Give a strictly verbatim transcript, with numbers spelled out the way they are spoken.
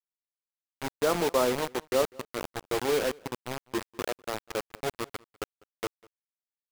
ibyamubayeho ngo byatumye umugabo we agira impungenge atangira kumubuza